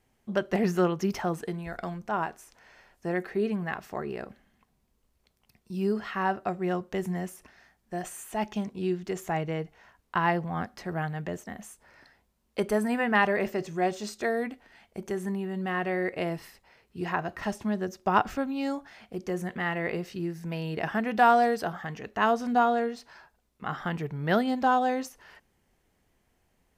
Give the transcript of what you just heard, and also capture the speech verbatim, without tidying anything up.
But there's little details in your own thoughts that are creating that for you. You have a real business the second you've decided, I want to run a business. It doesn't even matter if it's registered. It doesn't even matter if you have a customer that's bought from you. It doesn't matter if you've made one hundred dollars, one hundred thousand dollars, one hundred million dollars.